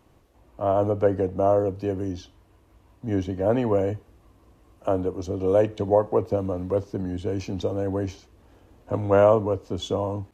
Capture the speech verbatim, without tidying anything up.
I'm a big admirer of Davy's music anyway, and it was a delight to work with him and with the musicians, and I wish him well with the song.